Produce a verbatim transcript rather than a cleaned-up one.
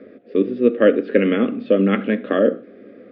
So this is the part that's going to mount, so I'm not going to carve.